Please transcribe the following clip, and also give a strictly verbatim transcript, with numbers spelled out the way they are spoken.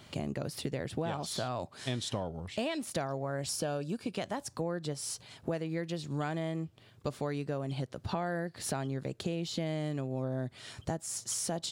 again goes through there as well. Yes. So and Star Wars and Star Wars. So you could get that's gorgeous. Whether you're just running before you go and hit the parks on your vacation, or that's such